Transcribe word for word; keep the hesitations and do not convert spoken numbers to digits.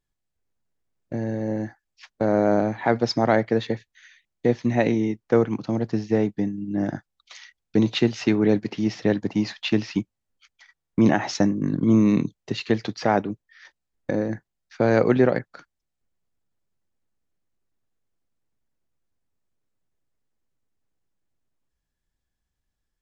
آه، فحابب أسمع رأيك كده. شايف شايف نهائي دوري المؤتمرات إزاي بين بين تشيلسي وريال بيتيس، ريال بيتيس وتشيلسي، مين أحسن؟ مين تشكيلته تساعده؟ آه، فقول لي رأيك.